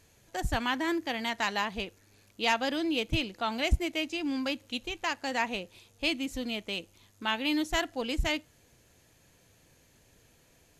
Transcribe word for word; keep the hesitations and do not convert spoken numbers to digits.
समाधान करण्यात आलं आहे। यावरून येथील काँग्रेस नेत्याची मुंबईत किती ताकद आहे हे दिसून येते। मागणीनुसार पोलीस आयुक्त